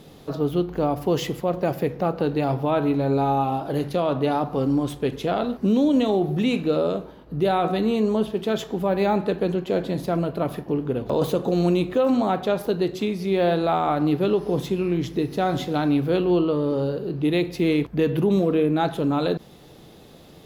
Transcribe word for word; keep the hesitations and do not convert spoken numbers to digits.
Ați văzut că a fost și foarte afectată de avariile la rețeaua de apă în mod special. Nu ne obligă de a veni în mod special și cu variante pentru ceea ce înseamnă traficul greu. O să comunicăm această decizie la nivelul Consiliului Județean și la nivelul Direcției de Drumuri Naționale.